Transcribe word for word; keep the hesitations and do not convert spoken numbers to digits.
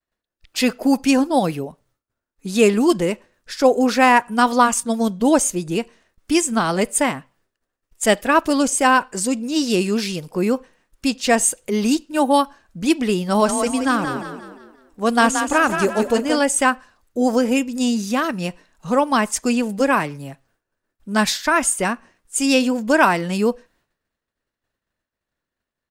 чи купі гною. Є люди, що уже на власному досвіді пізнали це. Це трапилося з однією жінкою під час літнього біблійного семінару. Вона справді опинилася у вигрібній ямі громадської вбиральні. На щастя, цією вбиральнею